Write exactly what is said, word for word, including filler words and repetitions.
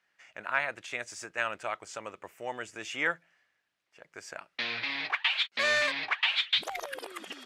And I had the chance to sit down and talk with some of the performers this year. Check this out.